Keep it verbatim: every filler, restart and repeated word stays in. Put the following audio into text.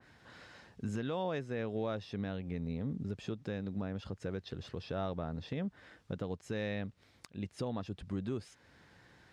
זה לא איזה אירוע שמארגנים, זה פשוט, נגמר, אם יש לך צוות של שלושה, ארבעה אנשים, ואתה רוצה ליצור משהו, to produce.